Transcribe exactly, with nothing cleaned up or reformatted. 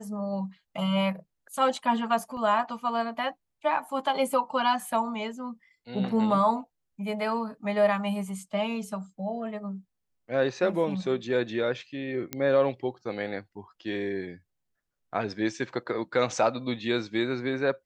é, saúde cardiovascular, tô falando até para fortalecer o coração mesmo, o Uhum. pulmão, entendeu? Melhorar minha resistência, o fôlego, É, isso é bom no enfim. seu dia a dia. Acho que melhora um pouco também, né? Porque às vezes você fica ca- cansado do dia, às vezes, às vezes é